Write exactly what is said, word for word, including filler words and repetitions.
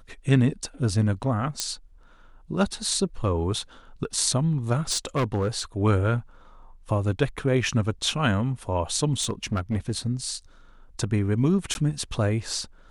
in it as in a glass, let us suppose that some vast obelisk were, for the decoration of a triumph or some such magnificence, to be removed from its place